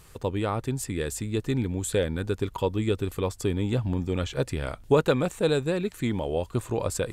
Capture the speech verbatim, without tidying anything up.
طبيعة سياسية لمساندة القضية الفلسطينية منذ نشأتها، وتمثل ذلك في مواقف رؤساء